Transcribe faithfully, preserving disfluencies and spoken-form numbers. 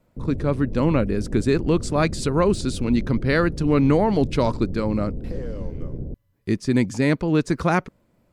chocolate covered donut is, because it looks like cirrhosis when you compare it to a normal chocolate donut. Hell no. It's an example. It's a clapper.